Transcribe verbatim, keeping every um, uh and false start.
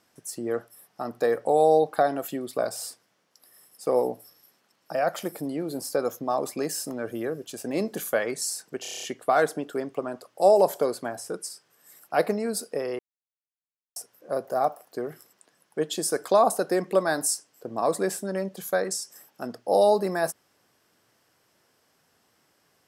It's here, and they're all kind of useless. So I actually can use, instead of mouse listener here, which is an interface which requires me to implement all of those methods, I can use a adapter, which is a class that implements the mouse listener interface and all the methods